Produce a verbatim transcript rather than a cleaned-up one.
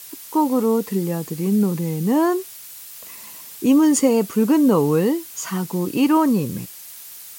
끝곡으로 들려드린 노래는 이문세의 붉은 노을, 사구일오 님의